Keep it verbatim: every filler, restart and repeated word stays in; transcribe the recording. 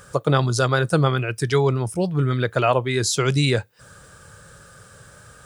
أطلقنا مزامنة مع منع التجول المفروض بالمملكة العربية السعودية.